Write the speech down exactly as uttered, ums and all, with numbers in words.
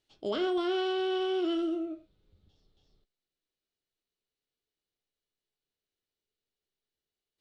La la.